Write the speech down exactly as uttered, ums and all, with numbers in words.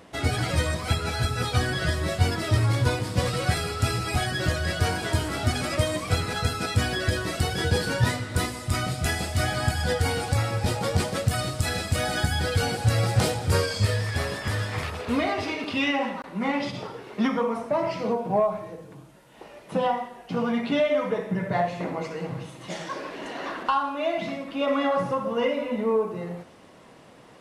Ми, жінки, ми ж любимо з першого погляду. Це чоловіки люблять при першій можливості. А ми, жінки, ми особливі люди.